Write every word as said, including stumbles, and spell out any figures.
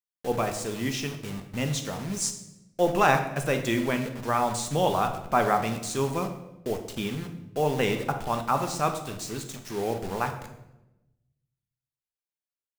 or by solution in menstruums, or black as they do when ground smaller by rubbing silver or tin or lead upon other substances to draw black.